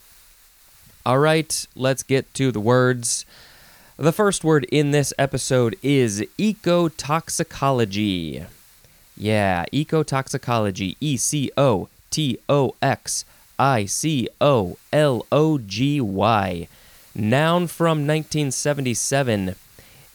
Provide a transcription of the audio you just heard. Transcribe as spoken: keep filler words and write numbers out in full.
All right, let's get to the words. The first word in this episode is ecotoxicology. Yeah, ecotoxicology, E C O T O X I C O L O G Y. Noun from nineteen seventy-seven.